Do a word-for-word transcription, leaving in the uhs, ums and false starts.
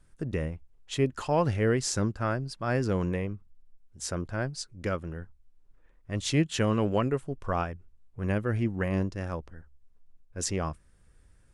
the day, she had called Harry sometimes by his own name, and sometimes Governor, and she had shown a wonderful pride whenever he ran to help her, as he often